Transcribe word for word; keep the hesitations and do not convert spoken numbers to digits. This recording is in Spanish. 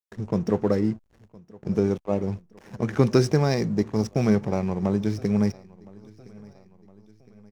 que encontró por ahí. Entonces es raro. Aunque con todo ese tema de, de cosas como medio paranormales, yo sí tengo una historia.